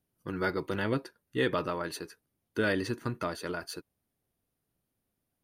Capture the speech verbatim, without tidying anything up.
On väga põnevad ja ebatavalised, tõelised fantaasialähedased.